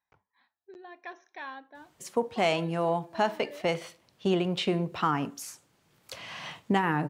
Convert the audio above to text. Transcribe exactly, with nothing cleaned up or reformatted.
La Cascata. It's for playing your perfect fifth healing tune pipes. Now,